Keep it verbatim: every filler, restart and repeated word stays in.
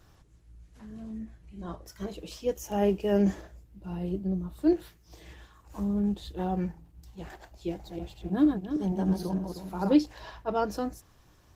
Ähm, genau, das kann ich euch hier zeigen bei Nummer fünf. Und ähm, ja, hier zum Beispiel, ne, ne, wenn dann so, so farbig, aber ansonsten